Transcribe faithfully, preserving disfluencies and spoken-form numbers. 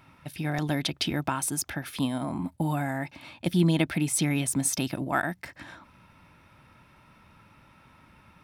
if you're allergic to your boss's perfume, or if you made a pretty serious mistake at work,